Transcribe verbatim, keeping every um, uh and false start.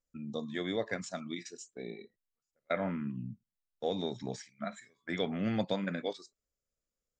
donde yo vivo acá en San Luis, este, cerraron todos los, los gimnasios. Digo, un montón de negocios